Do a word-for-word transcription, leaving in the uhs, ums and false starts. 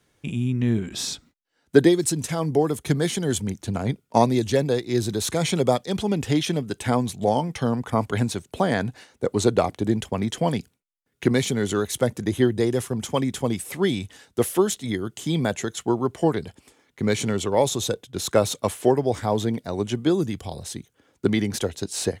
E! News. The Davidson Town Board of Commissioners meet tonight. On the agenda is a discussion about implementation of the town's long-term comprehensive plan that was adopted in twenty twenty. Commissioners are expected to hear data from twenty twenty-three, the first year key metrics were reported. Commissioners are also set to discuss affordable housing eligibility policy. The meeting starts at six.